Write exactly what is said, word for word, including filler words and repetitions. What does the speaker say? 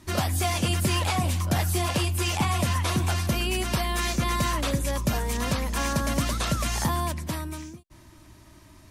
What's your E T A? What's your E T A? I'll be there right now. There's a boy on her arm. Up, I'm a